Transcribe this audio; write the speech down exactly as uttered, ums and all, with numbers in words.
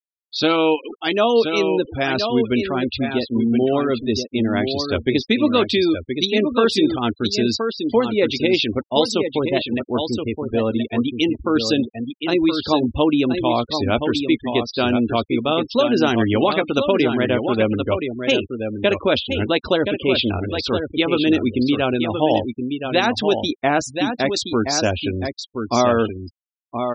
So I know so, in the past we've been trying to get more of this interaction stuff because people go to the in-person conferences for the education, but also for that networking capability and the in-person, I think we used to call them podium talks. You know, after a speaker gets done talking about Flow Designer, you walk up to the podium right after them and go, hey, got a question. I'd like clarification on this. Or if you have a minute, we can meet out in the hall. That's what the Ask the Expert sessions are.